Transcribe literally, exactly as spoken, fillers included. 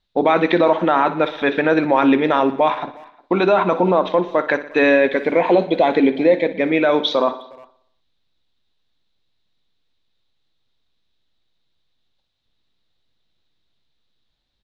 وبعد كده رحنا قعدنا في في نادي المعلمين على البحر. كل ده احنا كنا اطفال، فكانت كانت الرحلات بتاعت الابتدائي كانت جميله قوي بصراحه.